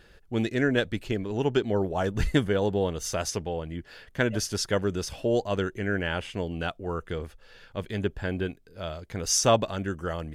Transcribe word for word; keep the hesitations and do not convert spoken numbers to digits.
when the internet became a little bit more widely available and accessible, and you kind of yeah. just discovered this whole other international network of of independent uh, kind of sub-underground